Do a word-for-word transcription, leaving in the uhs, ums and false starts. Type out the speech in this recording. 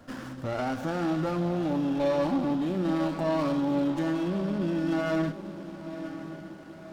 فأثابهم الله بما قالوا جنات